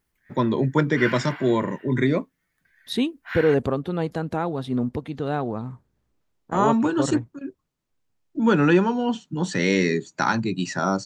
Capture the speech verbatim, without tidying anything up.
Cuando un puente que pasa por un río. Sí, pero de pronto no hay tanta agua, sino un poquito de agua, Ah, agua que bueno, sí. corre. Bueno, lo llamamos, no sé, estanque quizás.